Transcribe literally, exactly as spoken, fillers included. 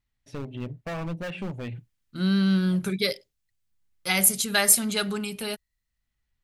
Seu dia. Provavelmente vai chover. Hum, porque é, se tivesse um dia bonito, eu ia